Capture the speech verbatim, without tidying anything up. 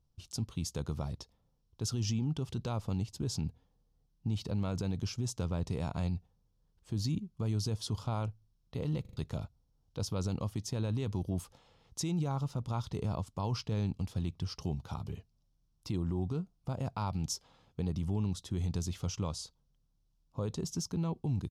nicht zum Priester geweiht. Das Regime durfte davon nichts wissen. Nicht einmal seine Geschwister weihte er ein. Für sie war Josef Suchar der Elektriker. Das war sein offizieller Lehrberuf. Zehn Jahre verbrachte er auf Baustellen und verlegte Stromkabel. Theologe war er abends, wenn er die Wohnungstür hinter sich verschloss. Heute ist es genau umgekehrt.